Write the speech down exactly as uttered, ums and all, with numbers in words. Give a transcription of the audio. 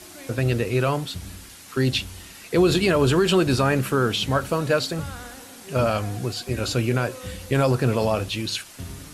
the thing into eight ohms for each. It was, you know, it was originally designed for smartphone testing. Um, was, you know, so you're not, you're not looking at a lot of juice